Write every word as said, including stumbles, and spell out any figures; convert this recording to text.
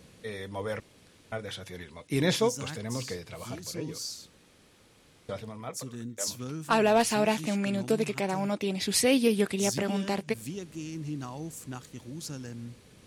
eh, mover al desacionismo. Y en eso pues tenemos que trabajar por ello. Lo hacemos mal, pues, hablabas ahora hace un minuto de que cada uno tiene su sello y yo quería preguntarte